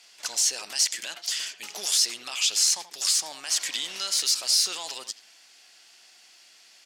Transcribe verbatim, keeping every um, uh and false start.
Cancer masculin, une course et une marche cent pour cent masculine, ce sera ce vendredi.